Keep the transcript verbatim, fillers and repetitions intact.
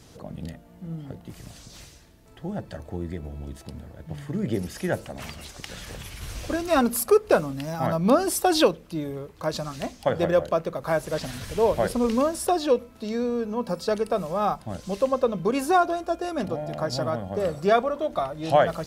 間にね、うん、入っていきます、ね、どうやったらこういうゲームを思いつくんだろう。やっぱ古いゲーム好きだったな、作った人。これね、あの作ったのね、はい、あのムーンスタジオっていう会社なのね、デベロッパーっていうか開発会社なんだけど、はい、そのムーンスタジオっていうのを立ち上げたのはもともとブリザードエンターテインメントっていう会社があって、ディアブロとか有名な会社